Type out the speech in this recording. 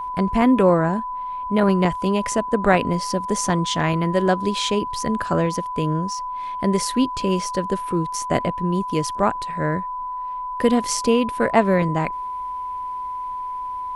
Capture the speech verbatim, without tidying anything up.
And Pandora, knowing nothing except the brightness of the sunshine and the lovely shapes and colors of things, and the sweet taste of the fruits that Epimetheus brought to her, could have stayed forever in that